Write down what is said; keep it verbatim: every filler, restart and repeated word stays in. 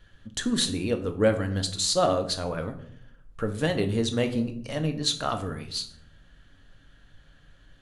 Tuesday of the Reverend Mister Suggs, however, prevented his making any discoveries.